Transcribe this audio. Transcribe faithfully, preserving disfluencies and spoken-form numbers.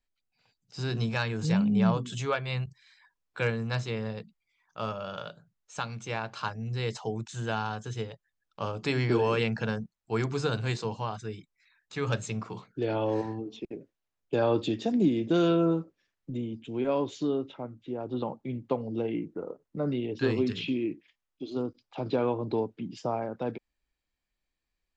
就是你刚刚有想你要出嗯去外面跟那些呃商家谈这些筹资啊这些，呃，对于我而对，言，可能我又不是很会说话，所以就很辛苦。了解了解。像你的，你主要是参加这种运动类的，那你也是会对对。去，就是参加过很多比赛啊，代表。